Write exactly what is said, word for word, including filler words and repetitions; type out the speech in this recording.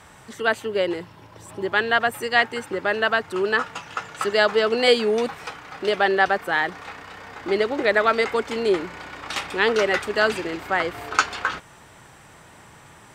ihlukahlukene sinebantu labasikati sinebantu labaduna sikuyabuya kune youth nebantu labadzala mina kungena kwami ekotinini ngangena two thousand five